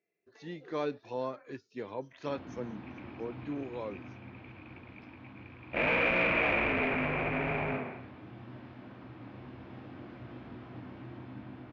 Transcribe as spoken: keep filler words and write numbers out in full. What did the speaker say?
Tegucigalpa ist die Hauptstadt von Honduras.